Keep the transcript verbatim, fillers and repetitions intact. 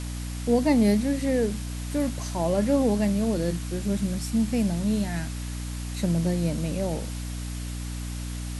我感觉就是就是跑了之后，我感觉我的比如说什么心肺能力啊什么的也没有